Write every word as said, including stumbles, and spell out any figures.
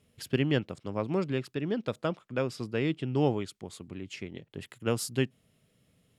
экспериментов. Но, возможно, для экспериментов там, когда вы создаете новые способы лечения. То есть, когда вы создаете